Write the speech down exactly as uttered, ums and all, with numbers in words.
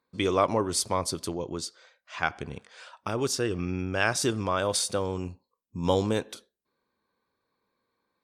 be a lot more responsive to what was happening. I would say a massive milestone moment